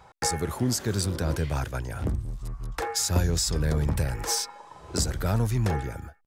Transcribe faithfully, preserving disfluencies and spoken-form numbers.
za vrhunske rezultate barvanja. Sajo Soleo Intense z arganovim oljem.